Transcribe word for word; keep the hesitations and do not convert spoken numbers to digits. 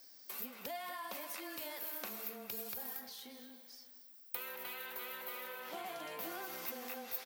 You better get together and go buy shoes. Hey, good girl.